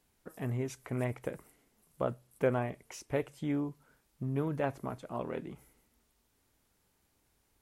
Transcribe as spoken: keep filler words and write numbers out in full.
and he's connected. But then I expect you knew that much already.